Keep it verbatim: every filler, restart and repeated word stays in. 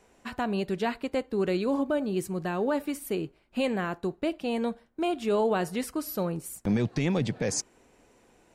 Departamento de Arquitetura e Urbanismo da U F C, Renato Pequeno, mediou as discussões. O meu tema de pesquisa